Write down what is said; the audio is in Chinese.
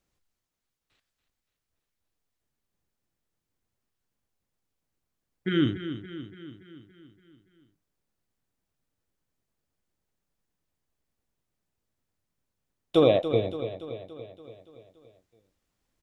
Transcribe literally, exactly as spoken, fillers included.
嗯对对对